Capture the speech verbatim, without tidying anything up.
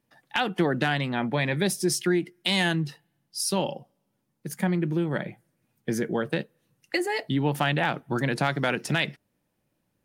Outdoor Dining on Buena Vista Street, and Soul. It's coming to Blu-ray. Is it worth it? Is it? You will find out. We're going to talk about it tonight.